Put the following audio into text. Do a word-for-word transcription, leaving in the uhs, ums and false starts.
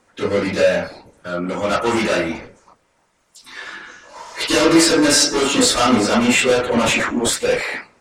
toho lidé mnoho napovídají. Chtěl bych se dnes společně s vámi zamýšlet o našich ústech,